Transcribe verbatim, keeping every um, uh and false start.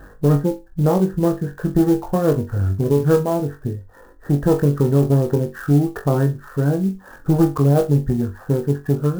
was that not as much as could be required of her, but in her modesty, she took him for no more than a true, kind friend who would gladly be of service to her